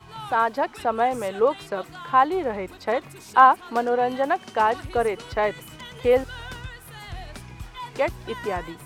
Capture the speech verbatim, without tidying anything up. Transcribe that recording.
साँझक समय में लोक सब खाली रहैत छथि आ मनोरंजनक काज करैत छथि, खेल, क्रिकेट इत्यादि।